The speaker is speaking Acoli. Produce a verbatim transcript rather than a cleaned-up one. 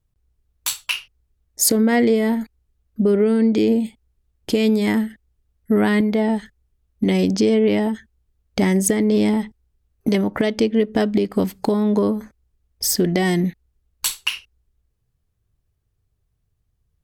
Somalia, Burundi, Kenya, Rwanda, Nigeria, Tanzania, Democratic Republic of Congo, Sudan.